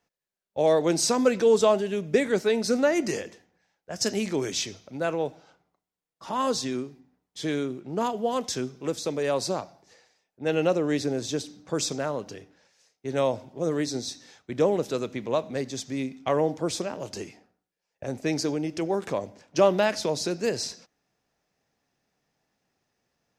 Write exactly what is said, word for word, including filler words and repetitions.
Or when somebody goes on to do bigger things than they did. That's an ego issue. And that will cause you to not want to lift somebody else up. And then another reason is just personality. You know, one of the reasons we don't lift other people up may just be our own personality and things that we need to work on. John Maxwell said this: